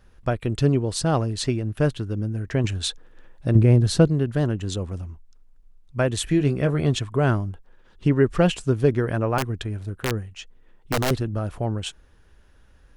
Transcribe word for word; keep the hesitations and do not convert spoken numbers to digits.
By continual sallies he infested them in their trenches, and gained sudden advantages over them. By disputing every inch of ground, he repressed the vigor and alacrity of their courage, united by former